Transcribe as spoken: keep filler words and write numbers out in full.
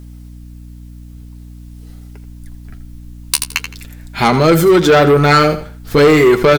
Hameviwo dzra ɖo na ƒe ʋeyiʋi ƒe